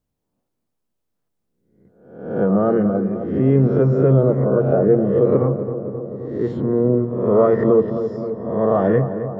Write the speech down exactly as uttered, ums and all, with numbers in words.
عمار العزيز، في مسلسل أنا اتفرجت عليه من فترة اسمه وايت لوتس، مر عليه؟